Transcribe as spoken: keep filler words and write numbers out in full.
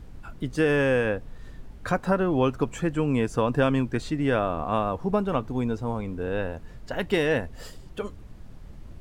이제 카타르 월드컵 최종 예선 대한민국 대 시리아 아, 후반전 앞두고 있는 상황인데 짧게 좀